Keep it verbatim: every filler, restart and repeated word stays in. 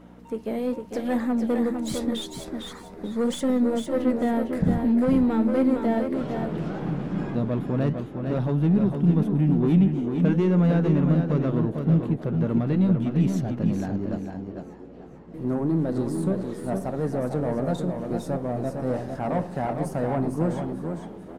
تقعد هم بلبشنش بوشون وفرداك موي ما برداك د بلخ ولایت د حوزوي روغتون مسؤلین ویلي تر دې د میاد مرمن په دغه روغتون کې تر درملنې او جدي ساتنې لاندې ده. نونیم بجه صبح در سرویس واجب آورده شد. بسیار به حالت خراب که هر دو حیوان گوشت